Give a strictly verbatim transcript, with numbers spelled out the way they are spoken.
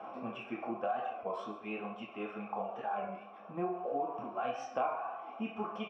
Com dificuldade posso ver onde devo encontrar-me. Meu corpo lá está. E por que